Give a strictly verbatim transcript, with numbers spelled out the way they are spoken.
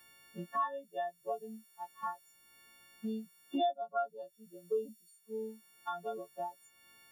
The carry their burden at heart. He never brought their children going to school and all of that.